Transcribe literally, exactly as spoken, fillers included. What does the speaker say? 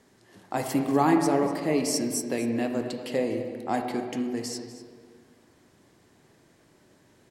I think rhymes are okay since they never decay. I could do this.